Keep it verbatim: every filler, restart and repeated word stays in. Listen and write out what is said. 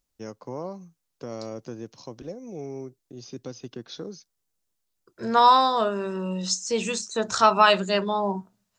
Il y a quoi? T'as, t'as des problèmes ou il s'est passé quelque chose? Non, euh, c'est juste le travail, vraiment.